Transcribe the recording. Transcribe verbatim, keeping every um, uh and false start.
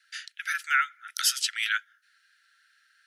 نبحث معه عن قصص جميلة